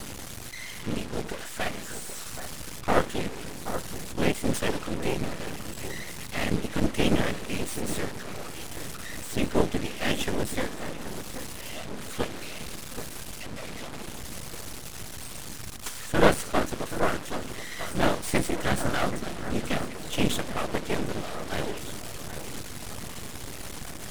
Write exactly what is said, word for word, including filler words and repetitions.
niet op veilig parking, parkingplace inside the container. And the container is in circle. So you go to the edge of a circle and click. So that's the concept of front. Now, since it has an outline, you can change the property of the outline.